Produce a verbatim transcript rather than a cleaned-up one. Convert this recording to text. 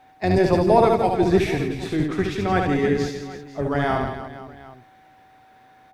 And there's a lot of opposition to Christian ideas around